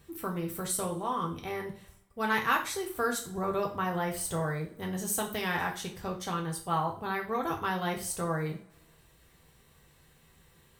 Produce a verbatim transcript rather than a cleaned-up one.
for me for so long. And when I actually first wrote out my life story, and this is something I actually coach on as well, when I wrote out my life story,